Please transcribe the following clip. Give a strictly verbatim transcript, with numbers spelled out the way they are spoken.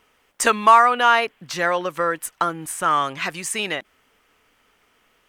Tomorrow night, Gerald Levert's Unsung. Have you seen it?